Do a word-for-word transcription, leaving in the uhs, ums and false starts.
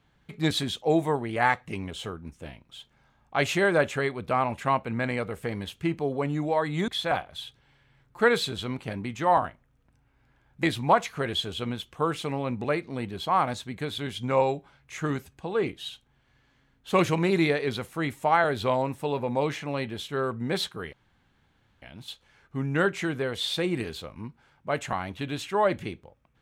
This is overreacting to certain things. I share that trait with Donald Trump and many other famous people. When you are used to success, criticism can be jarring. As much criticism is personal and blatantly dishonest because there's no truth police. Social media is a free fire zone full of emotionally disturbed miscreants who nurture their sadism by trying to destroy people.